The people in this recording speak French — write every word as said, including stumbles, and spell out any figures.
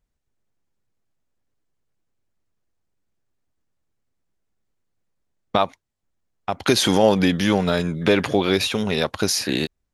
Bah, après, souvent, au début, on a une belle progression et après, c'est